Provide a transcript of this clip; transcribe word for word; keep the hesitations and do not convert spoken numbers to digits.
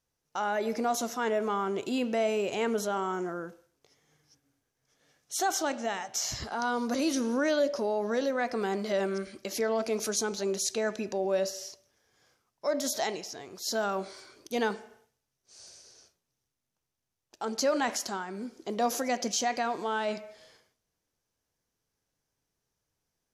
Uh, you can also find them on eBay, Amazon, or stuff like that. Um, but he's really cool. Really recommend him if you're looking for something to scare people with, or just anything. So, you know, until next time, and don't forget to check out my